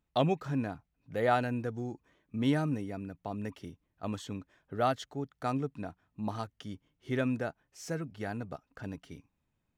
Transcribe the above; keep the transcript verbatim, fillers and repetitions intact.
ꯑꯃꯨꯛ ꯍꯟꯅ ꯗꯌꯥꯅꯟꯗꯕꯨ ꯃꯤꯌꯥꯝꯅ ꯌꯥꯝꯅ ꯄꯥꯝꯅꯈꯤ ꯑꯃꯁꯨꯡ ꯔꯥꯖꯀꯣꯠ ꯀꯥꯡꯂꯨꯞꯅ ꯃꯍꯥꯛꯀꯤ ꯍꯤꯔꯝꯗ ꯁꯔꯨꯛ ꯌꯥꯅꯕ ꯈꯟꯅꯈꯤ꯫